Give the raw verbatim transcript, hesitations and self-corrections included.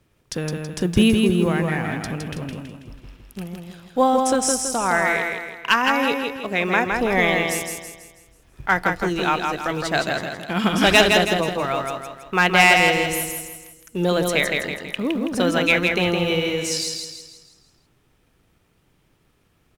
to to be who you are now in twenty twenty? Well, to start, I okay, my parents are completely opposite from each other. Uh-huh. So I got the best of both worlds. My dad is military, Ooh, okay. so it's like everything is